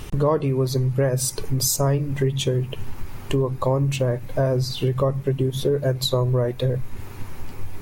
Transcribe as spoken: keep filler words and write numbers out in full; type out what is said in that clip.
Gordy was impressed and signed Richard to a contract as record producer and songwriter.